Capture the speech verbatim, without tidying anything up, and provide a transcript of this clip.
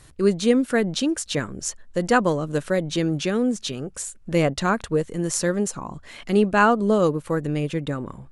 It was Jim Fred Jinx Jones, the double of the Fred Jim Jones Jinx they had talked with in the servants' hall, and he bowed low before the major domo.